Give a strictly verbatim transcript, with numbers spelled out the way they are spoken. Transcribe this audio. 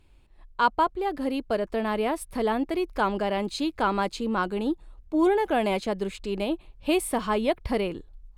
आपापल्या घरी परतणाऱ्या स्थलांतरित कामगारांची कामाची मागणी पूर्ण करण्याच्या दृष्टीने हे सहाय्यक ठरेल.